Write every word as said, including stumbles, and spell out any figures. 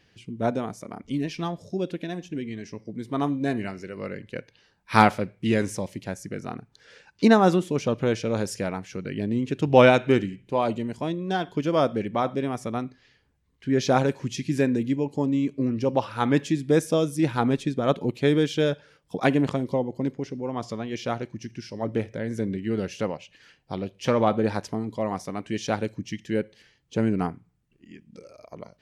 بده مثلا اینشون هم خوبه، تو که نمیتونی بگی اینشون خوب نیست. منم نمیرم زیر بار اینکه حرف بی‌انصافی کسی بزنه. اینم از اون سوشال پرشر حس کردم شده، یعنی اینکه تو باید بری، تو اگه میخوای نه کجا باید بری؟ باید بری مثلا توی شهر کوچیکی زندگی بکنی، اونجا با همه چیز بسازی، همه چیز برات اوکی بشه. خب اگه میخوای این کارو بکنی پشو برو مثلا یه شهر کوچیک تو شمال بهترین زندگی رو داشته باش. حالا چرا باید بری حتما اون کارو مثلا توی شهر کوچیک توی چه میدونم حالا